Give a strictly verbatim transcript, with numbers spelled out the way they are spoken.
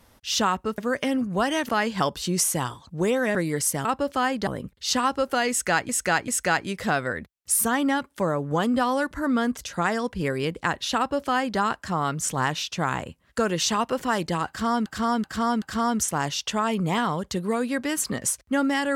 Shopify and Whatify helps you sell. Wherever you're selling, Shopify darling. Shopify's got you, got you, got you covered. Sign up for a one dollar per month trial period at shopify.com slash try. Go to shopify.com com com com slash try now to grow your business, no matter